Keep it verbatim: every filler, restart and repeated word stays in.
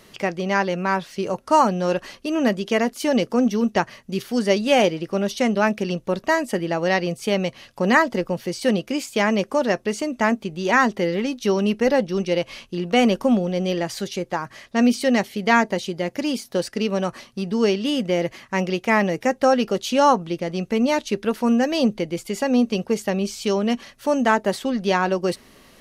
Il cardinale Murphy O'Connor, in una dichiarazione congiunta diffusa ieri, riconoscendo anche l'importanza di lavorare insieme con altre confessioni cristiane e con rappresentanti di altre religioni per raggiungere il bene comune nella società. La missione affidataci da Cristo, scrivono i due leader, anglicano e cattolico, ci obbliga ad impegnarci profondamente ed estesamente in questa missione fondata sul dialogo e